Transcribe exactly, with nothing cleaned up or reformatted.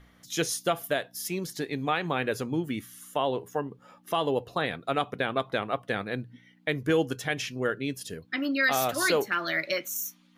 It's just stuff that seems to, in my mind, as a movie, follow from follow a plan, an up, down, up, down, up, down, and and build the tension where it needs to. I mean, you're a storyteller. Uh, so, it's